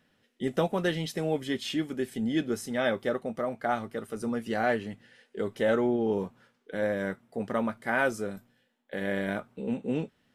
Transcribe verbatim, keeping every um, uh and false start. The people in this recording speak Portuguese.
Então, quando a gente tem um objetivo definido, assim, ah, eu quero comprar um carro, eu quero fazer uma viagem, eu quero é, comprar uma casa, é, um, um-